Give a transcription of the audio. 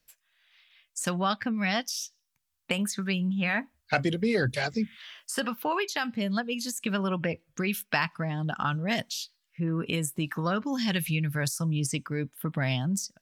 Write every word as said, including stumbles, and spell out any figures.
So welcome, Rich. Thanks for being here. Happy to be here, Kathy. So before we jump in, let me just give a little bit brief background on Rich, who is the Global Head of Universal Music Group for Brands,